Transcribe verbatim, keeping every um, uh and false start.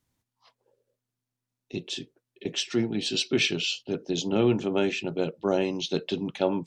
It's extremely suspicious that there's no information about brains that didn't come